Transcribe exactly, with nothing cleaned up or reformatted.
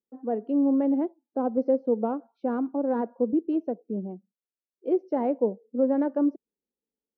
Working women है तो आप इसे सुबह, शाम और रात को भी पी सकती हैं। इस चाय को रोज़ाना कम